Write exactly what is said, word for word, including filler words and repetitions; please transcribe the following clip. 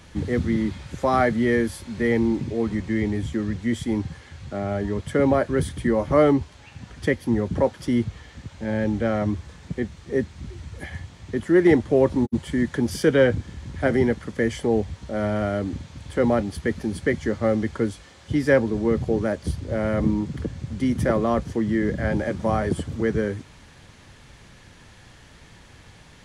Every five years, then all you're doing is you're reducing uh, your termite risk to your home, protecting your property, and um, it, it it's really important to consider having a professional um, termite inspector inspect your home, because he's able to work all that um, detail out for you and advise whether